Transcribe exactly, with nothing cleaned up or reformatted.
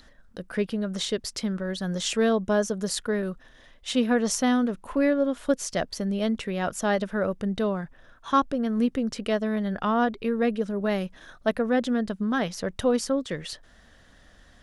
the creaking of the ship's timbers, and the shrill buzz of the screw, she heard a sound of queer little footsteps in the entry outside of her open door, hopping and leaping together in an odd, irregular way, like a regiment of mice or toy soldiers.